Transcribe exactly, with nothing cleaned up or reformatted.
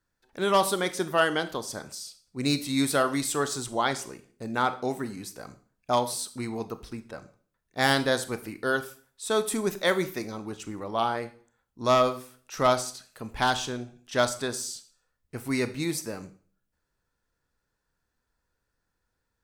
And it also makes environmental sense. We need to use our resources wisely and not overuse them, else we will deplete them. And as with the earth, so too with everything on which we rely, love, trust, compassion, justice, if we abuse them,